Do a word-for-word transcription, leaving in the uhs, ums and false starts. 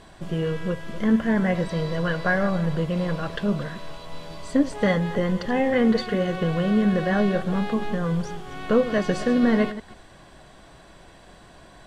With Empire magazine that went viral in the beginning of October. Since then, the entire industry has been weighing in the value of Marvel films, both as a cinematic